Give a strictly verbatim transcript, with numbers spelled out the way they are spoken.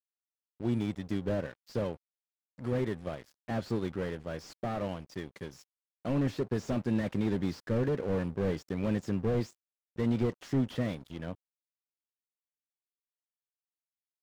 we need to do better. So, great advice. Absolutely great advice. Spot on, too, because ownership is something that can either be skirted or embraced. And when it's embraced, then you get true change, you know?